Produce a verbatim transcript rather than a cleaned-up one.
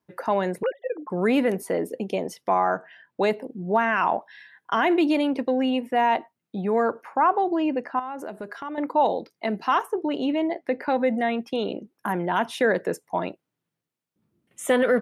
Cohen's grievances against Barr with, wow, I'm beginning to believe that you're probably the cause of the common cold and possibly even the COVID nineteen. I'm not sure at this point. Senate